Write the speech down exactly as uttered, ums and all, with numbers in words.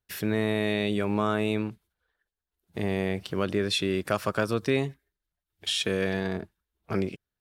לפני יומיים קיבלתי איזושהי קפה כזאתי, שאני